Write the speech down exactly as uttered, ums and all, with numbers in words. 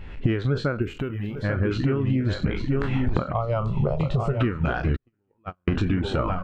He has misunderstood me and has ill-used me, but I am ready to forgive that if you allow me to do so.